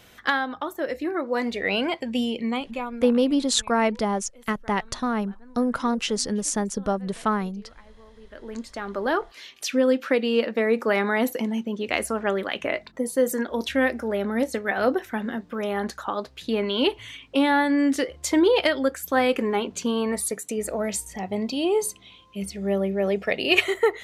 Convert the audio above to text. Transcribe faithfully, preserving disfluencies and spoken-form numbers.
Um, also, if you were wondering, the nightgown... They may be described as, at that time, unconscious in the sense above defined. I will leave it linked down below. It's really pretty, very glamorous, and I think you guys will really like it. This is an ultra glamorous robe from a brand called Peony, and to me it looks like nineteen sixties or seventies. It's really, really pretty.